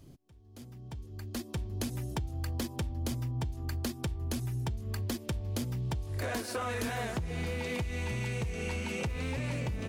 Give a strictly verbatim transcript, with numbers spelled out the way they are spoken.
Que soy de